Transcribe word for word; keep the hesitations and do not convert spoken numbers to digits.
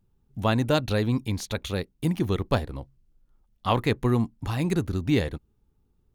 വനിതാ ഡ്രൈവിംഗ് ഇൻസ്ട്രക്ടറെ എനിക്ക് വെറുപ്പായിരുന്നു. അവർക്ക് എപ്പഴും ഭയങ്കര ധൃതിയായിരുന്നു.